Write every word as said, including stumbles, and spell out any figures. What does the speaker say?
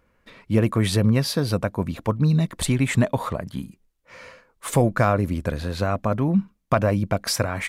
jelikož země se za takových podmínek příliš neochladí. Fouká-li vítr ze západu, padají pak srážky